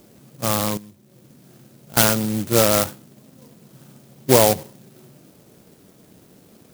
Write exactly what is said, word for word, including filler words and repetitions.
Um, and, uh, well,